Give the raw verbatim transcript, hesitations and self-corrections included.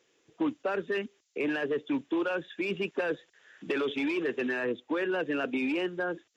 ocultarse en las estructuras físicas de los civiles, en las escuelas, en las viviendas,